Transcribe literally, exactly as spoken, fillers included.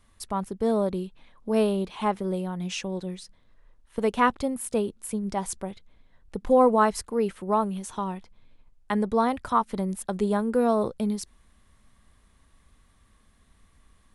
Responsibility weighed heavily on his shoulders, for the captain's state seemed desperate. The poor wife's grief wrung his heart, and the blind confidence of the young girl in his